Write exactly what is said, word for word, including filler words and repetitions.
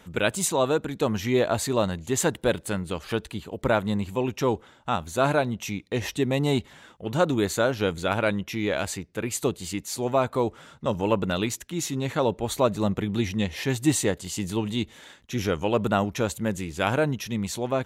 V Bratislave pritom žije asi len desať percent zo všetkých oprávnených voličov a v zahraničí ešte menej. Odhaduje sa, že v zahraničí je asi tristotisíc Slovákov, no volebné lístky si nechalo poslať len približne šesťdesiat tisíc ľudí, čiže volebná účasť medzi zahraničnými Slovákmi